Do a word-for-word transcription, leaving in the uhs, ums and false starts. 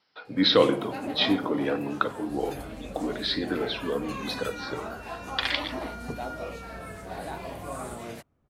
Di solito i circoli hanno un capoluogo in cui risiede la sua amministrazione.